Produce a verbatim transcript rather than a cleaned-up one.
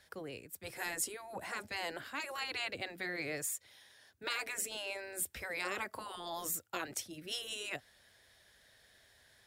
accolades because you have been highlighted in various magazines, periodicals, on T V.